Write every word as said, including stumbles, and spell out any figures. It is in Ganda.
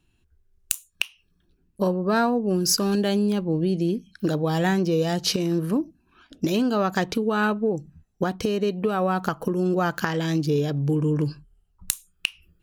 Obubaawo bunsondannya bubiri nga bwa langi eya kyenvu naye nga wakati waabwo wateereddwawo akakulungu aka langi eya bbululu.